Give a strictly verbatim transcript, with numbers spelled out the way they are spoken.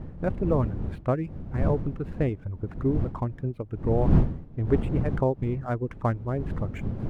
Left alone in the study, I opened the safe and withdrew the contents of the drawer in which he had told me I would find my instructions.